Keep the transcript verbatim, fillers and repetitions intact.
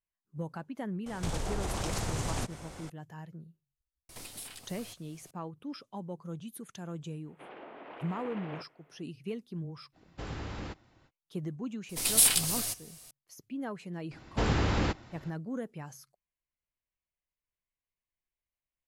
bo kapitan Milan dopiero zbierał własny pokój w latarni. Wcześniej spał tuż obok rodziców czarodziejów, w małym łóżku przy ich wielkim łóżku. Kiedy budził się w środku nocy, wspinał się na ich kołdrę, jak na górę piasku.